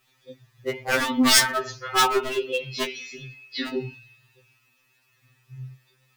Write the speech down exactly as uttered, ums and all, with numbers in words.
The foreigner was probably a gypsy too.